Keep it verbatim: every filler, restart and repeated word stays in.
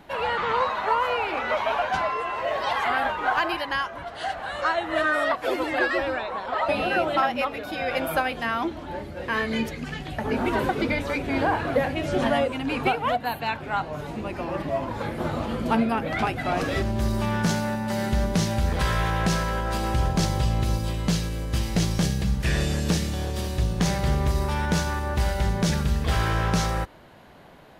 Yeah, they're all crying. I need a nap. I literally feel the same way right now. We are in the queue inside now, and I think we just have to go straight through that. Yeah, he's just like, we're gonna meet with that backdrop. Oh my god. I'm not might cry.